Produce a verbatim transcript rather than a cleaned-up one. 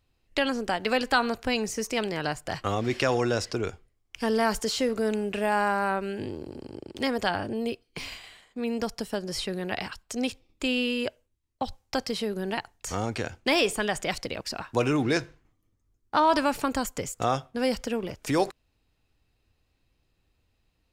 Det, något sånt där. Det var lite annat poängsystem när jag läste. Ja, vilka år läste du? Jag läste tjugohundra... Nej, vänta. Ni... Min dotter föddes tjugohundraett. nittioåtta till tjugohundraett. Ah, okay. Nej, sen läste jag efter det också. Var det roligt? Ja, det var fantastiskt. Ah. Det var jätteroligt. För jag